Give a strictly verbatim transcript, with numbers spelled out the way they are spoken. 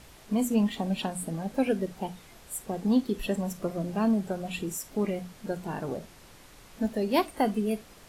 My zwiększamy szanse na to, żeby te składniki przez nas pożądane do naszej skóry dotarły. No to jak ta dieta